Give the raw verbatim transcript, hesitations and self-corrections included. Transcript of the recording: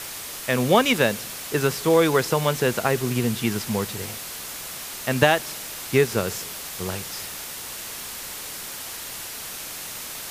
And one event is a story where someone says, I believe in Jesus more today. And that gives us light.